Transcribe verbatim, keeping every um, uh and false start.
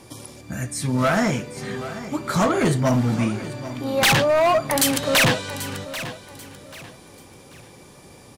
That's right. What color is Bumblebee? Yellow and blue.